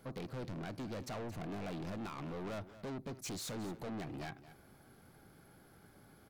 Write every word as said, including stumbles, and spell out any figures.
個地區同埋一啲嘅州份啦，例如喺南澳啦，都迫切需要工人嘅。